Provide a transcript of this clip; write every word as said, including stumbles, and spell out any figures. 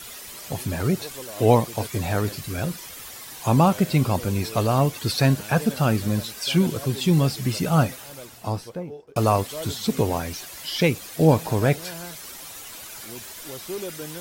of merit or of inherited wealth, are marketing companies allowed to send advertisements through a consumer's B C I? Are states allowed to supervise, shape, or correct